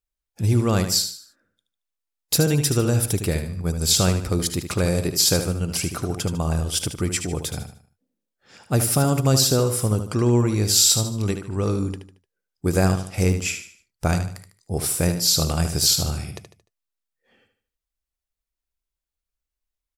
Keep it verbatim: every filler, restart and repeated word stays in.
And he writes, turning to the left again when the signpost declared it's seven and three-quarter miles to Bridgewater, I found myself on a glorious sunlit road without hedge, bank, or fence on either side.